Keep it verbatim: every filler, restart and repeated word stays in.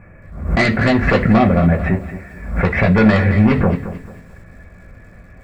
intrinsèquement dramatique. Fait que ça donnait rien pour